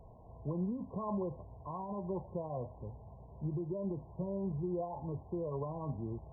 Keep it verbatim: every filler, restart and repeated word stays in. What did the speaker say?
When you come with honorable character, you begin to change the atmosphere around you